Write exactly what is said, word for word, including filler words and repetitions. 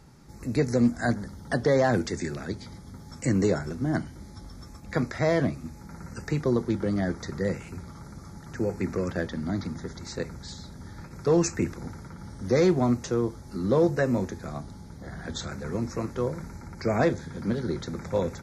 give them a, a day out, if you like, in the Isle of Man. Comparing the people that we bring out today to what we brought out in nineteen fifty-six, those people, they want to load their motor car outside their own front door, drive, admittedly, to the port